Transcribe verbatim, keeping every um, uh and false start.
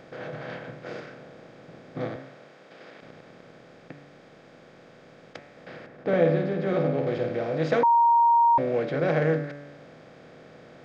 对，就就就有很多回旋镖，就相，我觉得还是。